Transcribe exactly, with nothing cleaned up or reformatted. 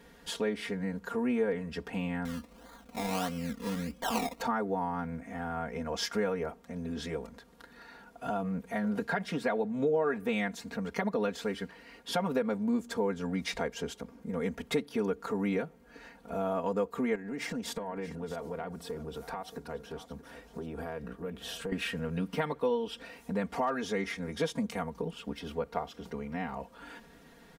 legislation in Korea, in Japan, on in Taiwan, uh, in Australia, and New Zealand. Um, and the countries that were more advanced in terms of chemical legislation, some of them have moved towards a REACH-type system. You know, in particular, Korea. Uh, although Korea initially started with a, what I would say was a TSCA-type system, where you had registration of new chemicals and then prioritization of existing chemicals, which is what TSCA is doing now.